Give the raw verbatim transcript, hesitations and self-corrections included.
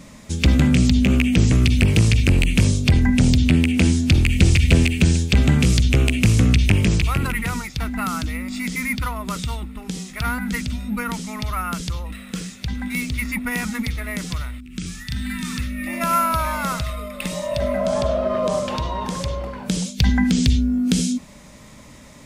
Quando arriviamo in statale ci si ritrova sotto un grande tubero colorato. Chi, chi si perde mi telefona. Via!